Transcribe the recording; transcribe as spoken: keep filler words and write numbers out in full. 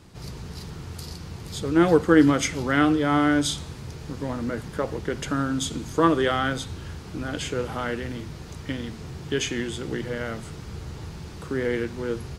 So now we're pretty much around the eyes. We're going to make a couple of good turns in front of the eyes, and that should hide any, any issues that we have created with